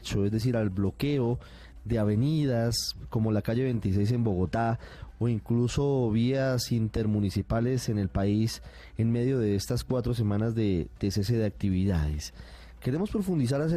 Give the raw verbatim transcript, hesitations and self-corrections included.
es decir, al bloqueo de avenidas como la calle veintiséis en Bogotá o incluso vías intermunicipales en el país en medio de estas cuatro semanas de, de cese de actividades. Queremos profundizar